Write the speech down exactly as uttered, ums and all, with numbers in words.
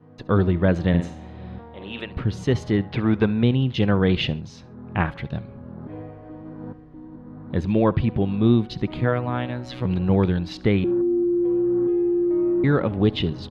early residents and even persisted through the many generations after them. As more people moved to the Carolinas from the northern state, fear of witches